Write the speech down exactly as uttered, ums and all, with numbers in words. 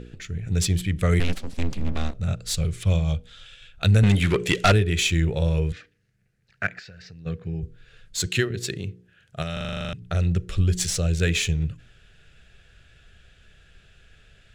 and there seems to be very little thinking about that so far. And then you've got the added issue of access and local security uh, and the politicization